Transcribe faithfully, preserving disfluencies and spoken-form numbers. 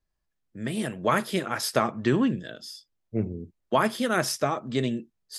man, why can't I stop doing this? Mm-hmm. Why can't I stop getting